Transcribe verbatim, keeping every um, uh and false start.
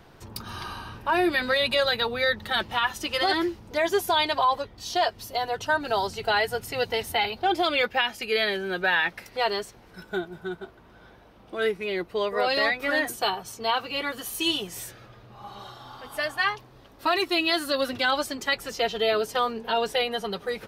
I remember you get like a weird kind of pass to get Look, in. There's a sign of all the ships and their terminals, you guys. Let's see what they say. Don't tell me your pass to get in is in the back. Yeah, it is. What are you thinking? You're pull over Royal up there and get Princess, it? Navigator of the Seas. It says that? Funny thing is, is, it was in Galveston, Texas yesterday. I was telling, I was saying this on the pre